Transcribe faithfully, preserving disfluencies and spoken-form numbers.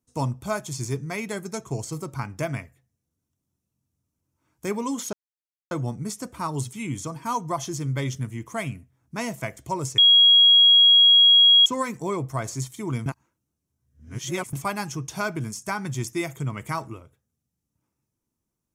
bond purchases it made over the course of the pandemic. They will also want Mister Powell's views on how Russia's invasion of Ukraine may affect policy. Soaring oil prices fueling financial turbulence damages the economic outlook.